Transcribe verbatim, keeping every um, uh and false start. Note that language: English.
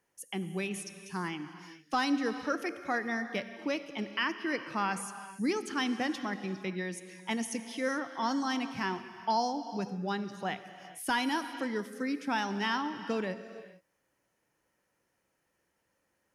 and waste time. Find your perfect partner, get quick and accurate costs, real-time benchmarking figures, and a secure online account, all with one click. Sign up for your free trial now. Go to